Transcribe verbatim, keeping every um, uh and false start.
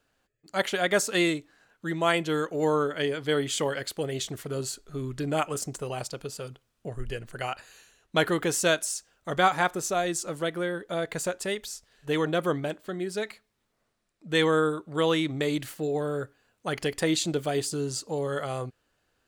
Actually, I guess a reminder or a, a very short explanation for those who did not listen to the last episode or who did and forgot. Micro cassettes are about half the size of regular uh, cassette tapes. They were never meant for music. They were really made for like dictation devices or um,